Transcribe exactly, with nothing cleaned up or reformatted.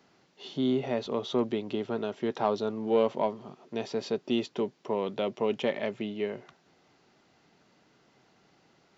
he has also been given A few thousand worth of necessities to pro the project every year